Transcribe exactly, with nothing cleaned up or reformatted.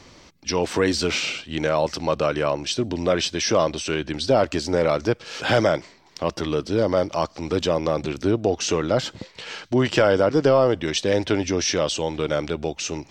Joe Frazier yine altın madalya almıştır. Bunlar işte şu anda söylediğimizde herkesin herhalde hemen hatırladığı, hemen aklında canlandırdığı boksörler. Bu hikayelerde devam ediyor. İşte Anthony Joshua son dönemde boksun